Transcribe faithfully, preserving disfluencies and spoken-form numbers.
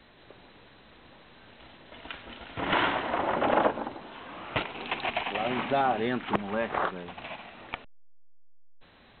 Lazarento, moleque, velho.